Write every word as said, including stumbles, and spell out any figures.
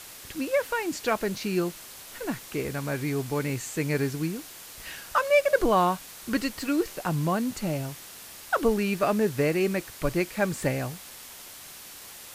Dwi a fine strap and shield, and I ken I'm a real bonny singer as well. I'm nae gonna blah, but the truth I mun tell. I believe I'm a very McBuddick himself.